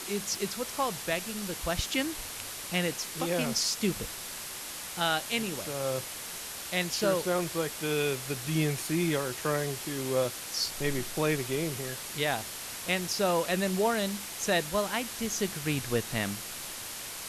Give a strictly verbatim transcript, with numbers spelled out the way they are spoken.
it's it's what's called begging the question, and it's fucking yeah. stupid. Uh, anyway, uh, and so it sounds like the the D N C are trying to uh, maybe play the game here. Yeah, and so and then Warren said, "Well, I disagreed with him."